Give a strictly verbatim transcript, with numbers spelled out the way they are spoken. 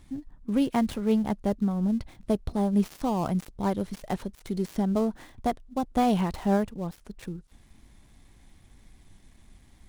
Re-entering at that moment, they plainly saw, in spite of his efforts to dissemble, that what they had heard was the truth.